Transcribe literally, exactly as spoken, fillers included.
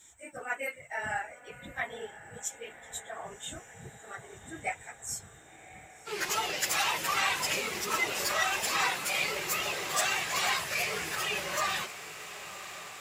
তোমাদের একটুখানি মিছিলের কিছুটা অংশ তোমাদের একটু দেখাচ্ছি।